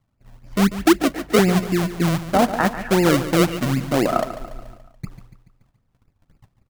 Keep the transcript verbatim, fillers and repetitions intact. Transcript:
Some keep experiences in self-actualization below.